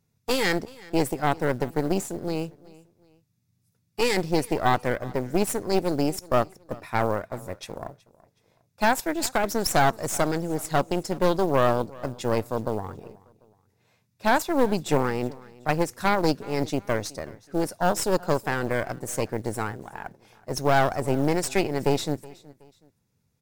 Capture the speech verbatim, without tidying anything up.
And he is the author of the recently and he is the author of the recently released book, The Power of Ritual. Casper describes himself as someone who is helping to build a world of joyful belonging. Casper will be joined by his colleague Angie Thurston, who is also a co-founder of the Sacred Design Lab, as well as a ministry innovation